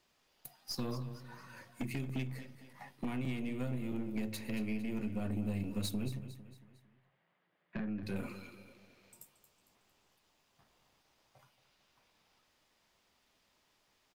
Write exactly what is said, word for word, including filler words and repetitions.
So if you click money anywhere, you will get a video regarding the investment. And uh,